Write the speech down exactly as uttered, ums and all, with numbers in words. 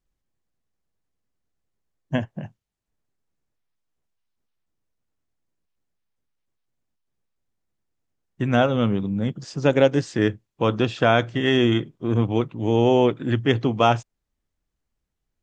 E nada, meu amigo, nem precisa agradecer. Pode deixar que eu vou, vou lhe perturbar